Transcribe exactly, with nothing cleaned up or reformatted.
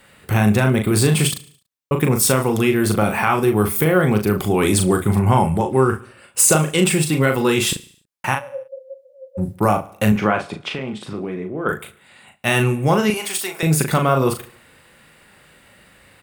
pandemic, it was interesting. Spoken with several leaders about how they were faring with their employees working from home. What were some interesting revelations? Had abrupt and drastic change to the way they work. And one of the interesting things to come out of those